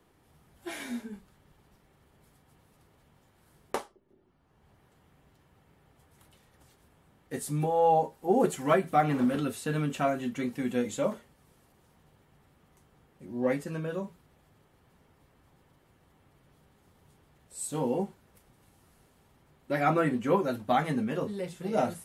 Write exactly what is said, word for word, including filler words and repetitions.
It's more... Oh, it's right bang in the middle of Cinnamon Challenge and Drink Through a Dirty Sock. Right in the middle. So... Like, I'm not even joking, that's bang in the middle. Literally. Look at that.